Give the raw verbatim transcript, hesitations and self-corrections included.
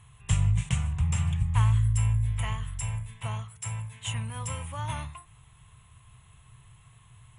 À ta porte, je me revois.